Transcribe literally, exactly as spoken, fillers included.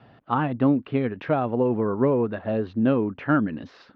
I don't care to travel over a road that has no terminus.